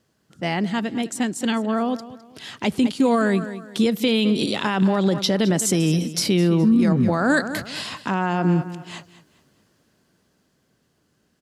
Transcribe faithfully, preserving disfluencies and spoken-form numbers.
then have it make sense in our world. I think you're giving uh, more legitimacy to your work. Um,